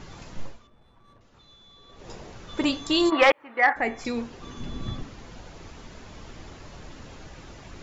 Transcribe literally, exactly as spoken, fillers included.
Прикинь, я тебя хочу.